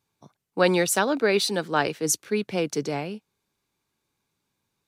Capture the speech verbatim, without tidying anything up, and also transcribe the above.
When your celebration of life is prepaid today,